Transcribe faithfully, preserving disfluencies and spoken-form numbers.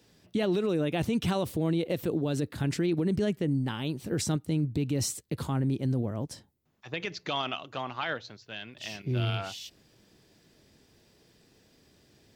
Yeah, literally. Like, I think California, if it was a country, wouldn't it be like the ninth or something biggest economy in the world? I think it's gone gone higher since then. And uh,